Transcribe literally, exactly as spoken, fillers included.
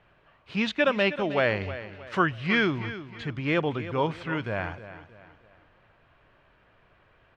He's going to make a way for you to be able to go through that.